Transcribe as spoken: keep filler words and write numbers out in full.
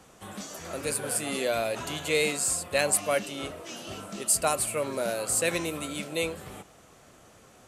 अनि त्यसपछि DJs dance party it starts from seven in the evening